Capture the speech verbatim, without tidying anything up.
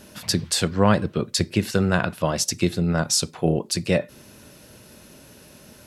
to, to write the book, to give them that advice, to give them that support, to get